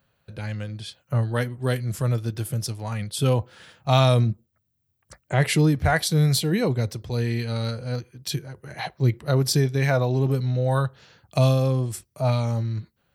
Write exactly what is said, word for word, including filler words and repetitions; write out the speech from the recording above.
diamond uh, right right in front of the defensive line. So um, actually Paxton and Cerrillo got to play uh, to like I would say they had a little bit more of um,